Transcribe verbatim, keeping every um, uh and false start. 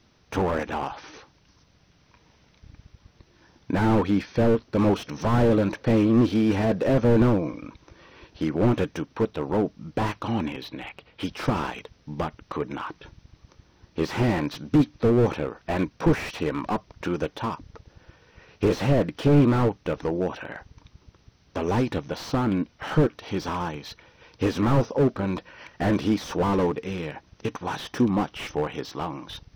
tore it off. Now he felt the most violent pain he had ever known. He wanted to put the rope back on his neck. He tried, but could not. His hands beat the water and pushed him up to the top. His head came out of the water. The light of the sun hurt his eyes. His mouth opened, and he swallowed air. It was too much for his lungs.